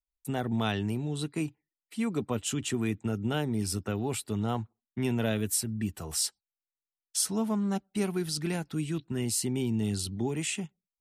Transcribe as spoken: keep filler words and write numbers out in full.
С нормальной музыкой Хьюго подшучивает над нами из-за того, что нам не нравится Битлз. Словом, на первый взгляд уютное семейное сборище,